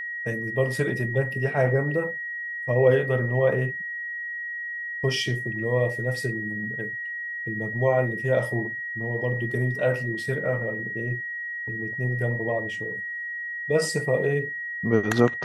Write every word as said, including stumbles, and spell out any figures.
يعني برضه سرقة البنك دي حاجة جامدة. فهو يقدر إن هو إيه، يخش في اللي هو في نفس الم- المجموعة اللي فيها أخوه، إن هو برضه جريمة قتل وسرقة، فإيه الاتنين جنب بعض شوية. بس فإيه، بالظبط.